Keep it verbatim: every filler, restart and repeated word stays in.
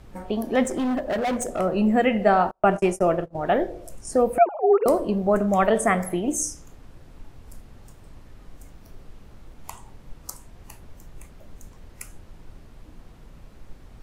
Let's in, uh, let's uh, inherit the purchase order model. So from import models and fields.